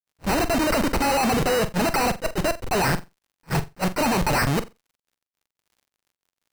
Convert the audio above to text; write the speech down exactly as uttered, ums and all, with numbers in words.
सर्वजनकहितायाः विषये सर्वकारस्य उपयुक्तया तत्र दर्शयामि।